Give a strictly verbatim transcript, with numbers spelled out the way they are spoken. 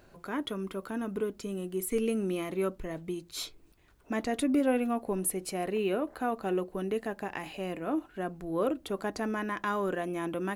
to mtokano biro ting'e gi siling mia ariyo prabich. Matatu biro ringo kuom seche ariyo ka okalo kuonde kaka Ahero, Rabuor to kata mana aora Nyando ma